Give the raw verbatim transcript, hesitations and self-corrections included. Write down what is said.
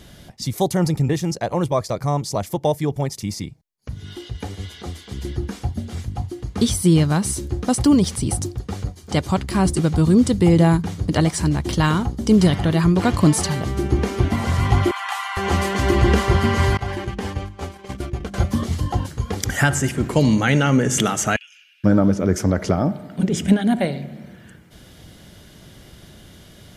See full terms and conditions at ownersbox.com slash footballfuelpoints.tc. Ich sehe was, was du nicht siehst. Der Podcast über berühmte Bilder mit Alexander Klar, dem Direktor der Hamburger Kunsthalle. Herzlich willkommen, mein Name ist Lars Heider. Mein Name ist Alexander Klar. Und ich bin Annabelle.